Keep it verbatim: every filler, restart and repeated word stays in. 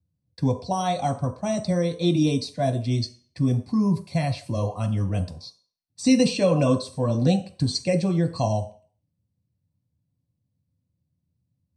to apply our proprietary eighty-eight strategies to improve cash flow on your rentals. See the show notes for a link to schedule your call